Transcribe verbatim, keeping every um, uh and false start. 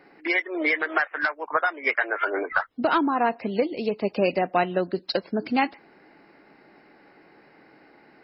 ቢሄድም የመማር ፍላጎት በጣም እየቀነሰ ነው። በአማራ ክልል እየተካሄደ ባለው ግጭት ምክንያት